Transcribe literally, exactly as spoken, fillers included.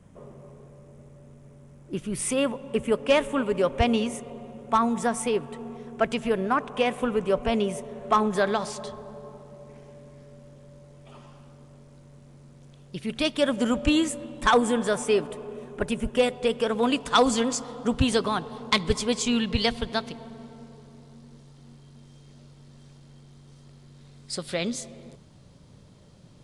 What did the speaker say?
If you save, if you're careful with your pennies, pounds are saved. But if you're not careful with your pennies, pounds are lost. If you take care of the rupees, thousands are saved. But if you care, take care of only thousands, rupees are gone, and which which you will be left with nothing. So friends,